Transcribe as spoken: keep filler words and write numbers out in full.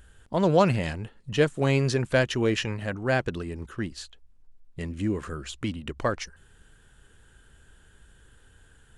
On the one hand, Jeff Wayne's infatuation had rapidly increased, in view of her speedy departure.